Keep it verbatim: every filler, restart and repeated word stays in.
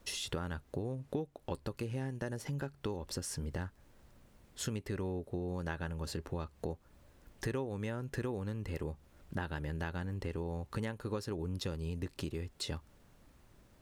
주지도 않았고 꼭 어떻게 해야 한다는 생각도 없었습니다. 숨이 들어오고 나가는 것을 보았고 들어오면 들어오는 대로 나가면 나가는 대로 그냥 그것을 온전히 느끼려 했죠.